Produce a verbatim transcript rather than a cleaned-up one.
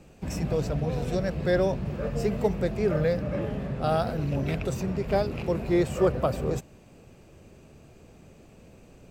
Éxito de esas movilizaciones, pero sin competirle al movimiento sindical porque es su espacio.